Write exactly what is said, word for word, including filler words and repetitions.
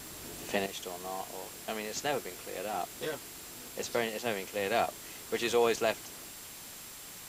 finished or not. Or I mean, it's never been cleared up. Yeah. It's very. It's never been cleared up, which has always left